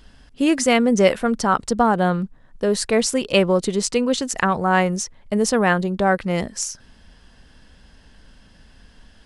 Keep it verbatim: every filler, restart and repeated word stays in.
He examined it from top to bottom, though scarcely able to distinguish its outlines in the surrounding darkness.